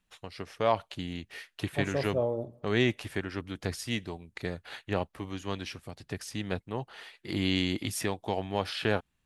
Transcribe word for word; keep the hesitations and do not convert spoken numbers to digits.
son chauffeur qui, qui fait Un le job. chauffeur, ouais. Oui, qui fait le job de taxi, donc euh, il y aura peu besoin de chauffeur de taxi maintenant et, et c'est encore moins cher